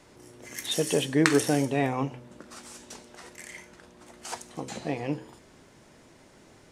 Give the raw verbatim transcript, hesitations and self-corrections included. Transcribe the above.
set this goober thing down on the pan.